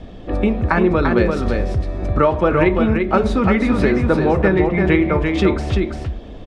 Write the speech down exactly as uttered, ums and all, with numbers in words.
In Animal, in Animal West, West, proper raking also reduces the mortality rate of chicks. chicks.